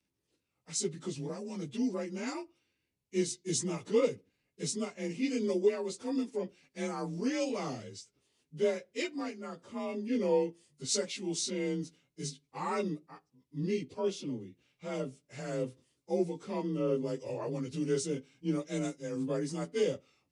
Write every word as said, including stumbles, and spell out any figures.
I said, because what I want to do right now is, is not good. It's not, and he didn't know where I was coming from. And I realized that it might not come, you know, the sexual sins is, I'm, I, me personally, have, have overcome the, like, oh, I want to do this, and, you know, and, and everybody's not there.